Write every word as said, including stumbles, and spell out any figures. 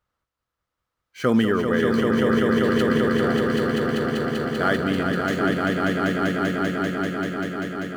Show me your way. Guide me.